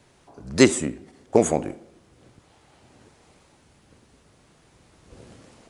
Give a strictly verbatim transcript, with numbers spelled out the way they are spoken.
déçu, confondu.